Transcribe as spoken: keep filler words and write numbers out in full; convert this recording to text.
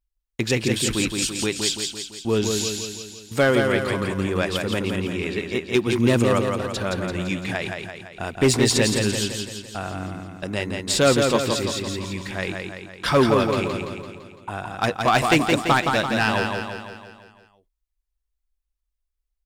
executive suites, which was very, very common in the U S for many, many years. It, it, it was never a term in the U K. Uh, business centres, um, and then serviced offices in the U K, co-working. Uh, I, but I think the fact that now